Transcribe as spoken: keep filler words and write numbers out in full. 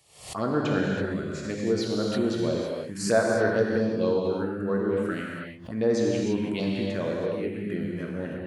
On returning, Nicholas went up to his wife, who sat with her head bent low over her embroidery frame, and as usual began to tell her what he had been doing that morning.